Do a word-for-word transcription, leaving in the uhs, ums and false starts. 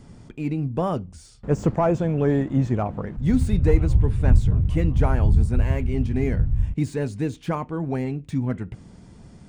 eating bugs. It's surprisingly easy to operate. U C Davis professor Ken Giles is an ag engineer. He says this chopper weighing two hundred